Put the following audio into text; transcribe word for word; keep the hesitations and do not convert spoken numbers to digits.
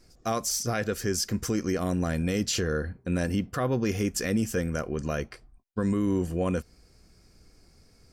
outside of his completely online nature, and that he probably hates anything that would like remove one of